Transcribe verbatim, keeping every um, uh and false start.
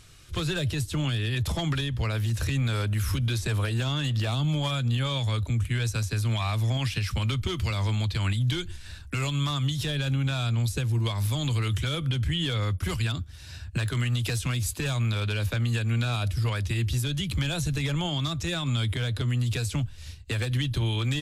Poser la question et trembler pour la vitrine du foot de Sévrien. Il y a un mois, Niort concluait sa saison à Avranches, échouant de peu pour la remontée en Ligue deux. Le lendemain, Michael Hanouna annonçait vouloir vendre le club. Depuis, euh, plus rien. La communication externe de la famille Hanouna a toujours été épisodique, mais là, c'est également en interne que la communication est réduite au nez.